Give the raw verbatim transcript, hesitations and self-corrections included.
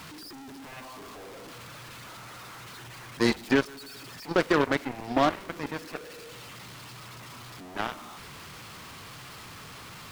They just it seemed like they were making money, but they just kept not